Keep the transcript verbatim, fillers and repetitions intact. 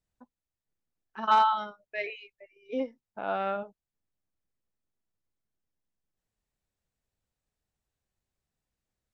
हाँ वही वही। हाँ